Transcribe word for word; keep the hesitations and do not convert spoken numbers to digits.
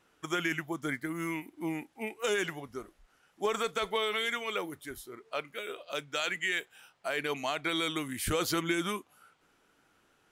వరదలు వెళ్ళిపోతారు, ఇటు వెళ్ళిపోతారు. వరద తక్కువ మళ్ళీ వచ్చేస్తారు. అందుకని దానికి ఆయన మాటలలో విశ్వాసం లేదు.